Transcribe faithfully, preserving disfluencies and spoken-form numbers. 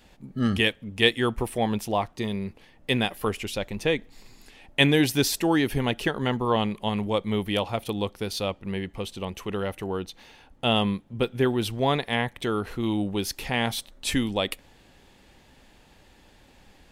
mm. get get your performance locked in in that first or second take. And there's this story of him, I can't remember on, on what movie, I'll have to look this up and maybe post it on Twitter afterwards. Um, but there was one actor who was cast to, like,